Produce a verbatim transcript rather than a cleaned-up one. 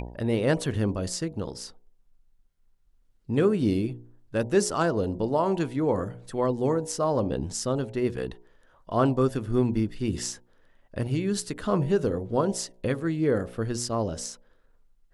And they answered him by signals. Know ye that this island belonged of yore to our Lord Solomon, son of David, on both of whom be peace, and he used to come hither once every year for his solace.